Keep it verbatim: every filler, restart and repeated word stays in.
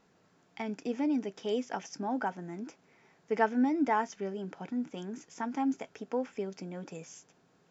And even in the case of small government, the government does really important things sometimes that people fail to notice.